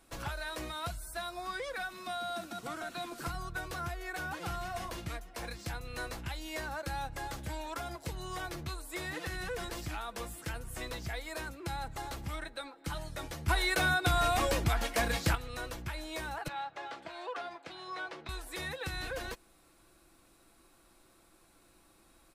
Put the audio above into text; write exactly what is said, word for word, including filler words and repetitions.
Karanmazsan uyranman, Kurdum kaldım hayran. Makkar candan ayyara, Turan kullan kız yeri. Şabıskan seni şayranma, Kurdum kaldım hayran. Makkar candan ayyara, Turan kullan kız yeri.